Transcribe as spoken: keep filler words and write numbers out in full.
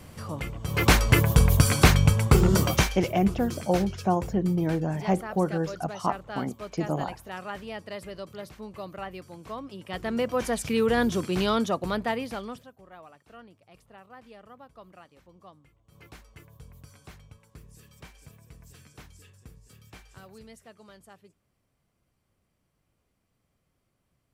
It enters Old Felton near the headquarters of Hot Point to the left. w punt radio punt com i que també pots escriure'ns opinions o comentaris al nostre correu electrònic extraradio arroba comradio punt com. Avui més que començar a